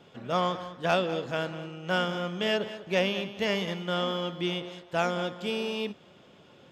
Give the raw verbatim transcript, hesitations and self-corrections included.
জাহান্নামের গেইটে নবী তাকি